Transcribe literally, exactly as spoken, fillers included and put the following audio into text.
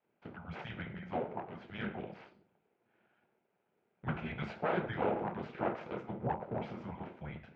after receiving these all-purpose vehicles. McKee described the all-purpose trucks as the workhorses of the fleet,